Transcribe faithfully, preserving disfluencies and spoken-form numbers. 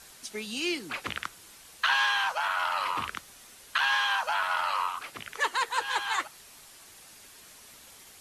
It's for you.